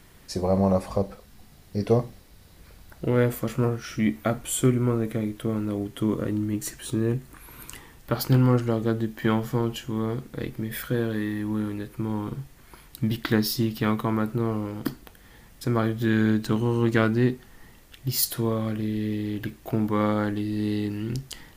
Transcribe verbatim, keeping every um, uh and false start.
C'est vraiment la frappe. Et toi? Ouais, franchement, je suis absolument d'accord avec toi. Naruto, anime exceptionnel. Personnellement, je le regarde depuis enfant, tu vois, avec mes frères. Et ouais, honnêtement, euh, big classique. Et encore maintenant, euh, ça m'arrive de, de re-regarder l'histoire, les, les combats, les,